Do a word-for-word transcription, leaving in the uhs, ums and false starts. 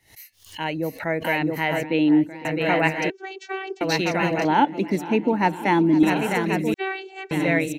uh, your program uh, your has program been has proactively trying to cheer people up, because people have found the news very